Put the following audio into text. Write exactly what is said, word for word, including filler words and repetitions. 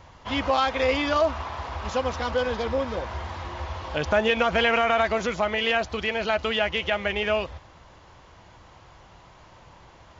El equipo ha creído y somos campeones del mundo. Están yendo a celebrar ahora con sus familias. Tú tienes la tuya aquí, que han venido